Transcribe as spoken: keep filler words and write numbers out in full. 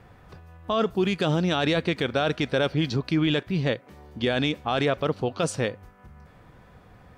और पूरी कहानी आर्या के किरदार की तरफ ही झुकी हुई लगती है, यानी आर्या पर फोकस है।